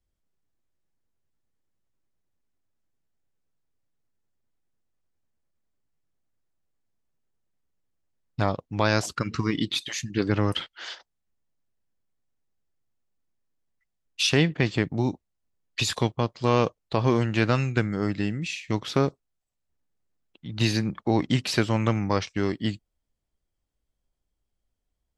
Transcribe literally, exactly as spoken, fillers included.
Ya bayağı sıkıntılı iç düşünceleri var. Şey peki bu psikopatla daha önceden de mi öyleymiş yoksa dizin o ilk sezonda mı başlıyor? İlk